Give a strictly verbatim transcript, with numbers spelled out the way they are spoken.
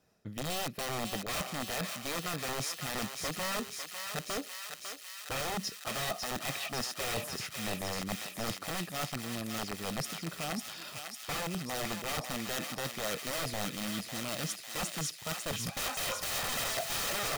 Wie wenn The Walking Dead wäre, wenn es keine Trigger hätte und aber ein actual Stealth-Spiel wäre, mit nicht Comic-Grafen, sondern mehr so realistischen Kram. Und weil The Walking Dead ja eher so ein Indie-Thema ist, ist es praktisch